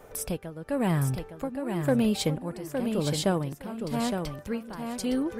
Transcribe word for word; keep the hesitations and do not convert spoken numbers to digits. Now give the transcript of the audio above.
Let's take a look around. For more information or to schedule a showing, contact three five two,